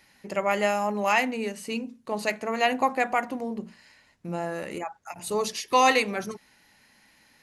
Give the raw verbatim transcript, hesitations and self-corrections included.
Quem trabalha online e assim consegue trabalhar em qualquer parte do mundo. Mas e há, há pessoas que escolhem, mas não.